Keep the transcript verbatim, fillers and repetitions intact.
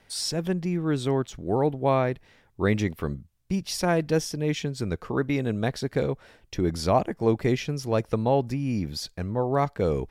seventy resorts worldwide, ranging from beachside destinations in the Caribbean and Mexico to exotic locations like the Maldives and Morocco